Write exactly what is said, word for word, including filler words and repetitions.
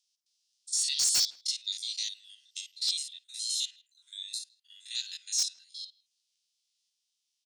Celle-ci témoigne également d'une prise de position houleuse envers la maçonnerie.